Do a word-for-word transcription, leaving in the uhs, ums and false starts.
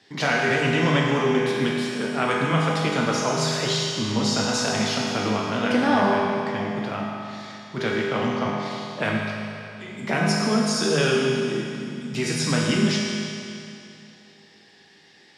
Klar, in dem Moment, wo du mit, mit Arbeitnehmervertretern was ausfechten musst, dann hast du ja eigentlich schon verloren. Ne? Da genau. kann kein guter, guter Weg herumkommen. Ähm, ganz kurz, äh, die sitzen bei jedem